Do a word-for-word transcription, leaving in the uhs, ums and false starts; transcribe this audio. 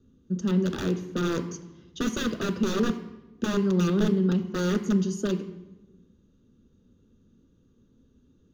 time that I felt just like okay with being alone and in my thoughts and just like